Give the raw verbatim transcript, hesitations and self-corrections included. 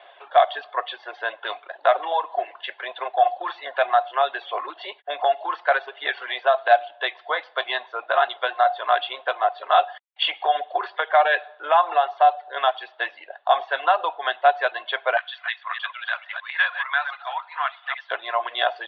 ca acest proces să se întâmple. Dar nu oricum, ci printr-un concurs internațional de soluții, un concurs care să fie jurizat de arhitecți cu experiență de la nivel național și internațional și concurs pe care l-am lansat în aceste zile. Am semnat documentația de începere a acestei proceduri de atribuire, urmează ca Ordinul Arhitecților din România să